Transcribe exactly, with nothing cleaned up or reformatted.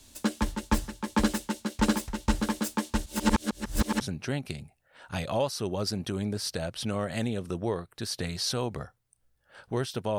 I wasn't drinking. I also wasn't doing the steps nor any of the work to stay sober. Worst of all,